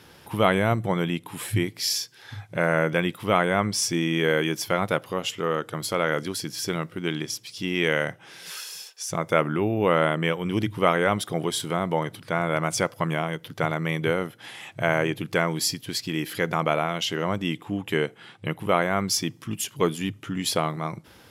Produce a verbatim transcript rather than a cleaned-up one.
Coût variable, puis on a les coûts fixes. Euh, dans les coûts variables, c'est euh, il y a différentes approches là, comme ça à la radio, c'est difficile un peu de l'expliquer euh, sans tableau. Euh, mais au niveau des coûts variables, ce qu'on voit souvent, bon, il y a tout le temps la matière première, il y a tout le temps la main-d'œuvre, euh, il y a tout le temps aussi tout ce qui est les frais d'emballage. C'est vraiment des coûts que un coût variable, c'est plus tu produis, plus ça augmente.